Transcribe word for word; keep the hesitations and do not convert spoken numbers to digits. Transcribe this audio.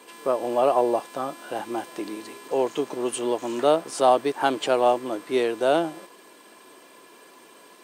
və onlara Allahdan rəhmət diləyirik. Ordu quruculuğunda zabit həmkarlarımla bir yerdə